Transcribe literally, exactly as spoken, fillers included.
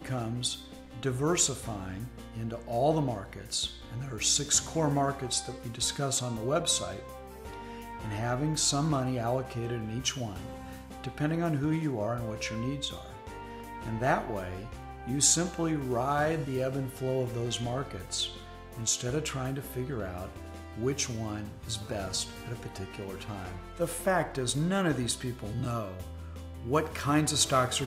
becomes diversifying into all the markets, and there are six core markets that we discuss on the website, and having some money allocated in each one, depending on who you are and what your needs are. And that way, you simply ride the ebb and flow of those markets instead of trying to figure out which one is best at a particular time. The fact is, none of these people know what kinds of stocks are